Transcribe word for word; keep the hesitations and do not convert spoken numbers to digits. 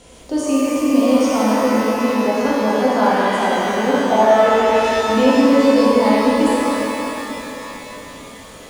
तो सीरियसली मैंने उस गाने को देखने के बहुत बहुत ज़्यादा एक्साइटेड हूँ और ये भी मुझे देखना है कि किस